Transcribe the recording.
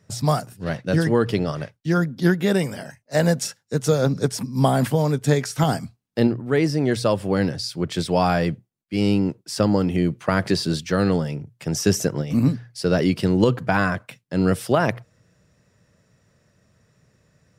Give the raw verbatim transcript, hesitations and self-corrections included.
this month. Right. That's you're, working on it. You're you're getting there. And it's it's a it's mindful and it takes time. And raising your self-awareness, which is why being someone who practices journaling consistently mm-hmm. so that you can look back and reflect